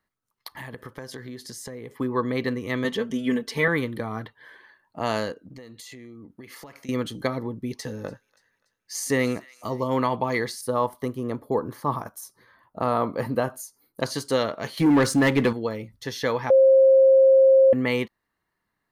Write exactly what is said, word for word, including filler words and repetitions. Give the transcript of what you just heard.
I had a professor who used to say if we were made in the image of the Unitarian God, uh, then to reflect the image of God would be to sing alone all by yourself, thinking important thoughts. Um, and that's that's just a, a humorous negative way to show how made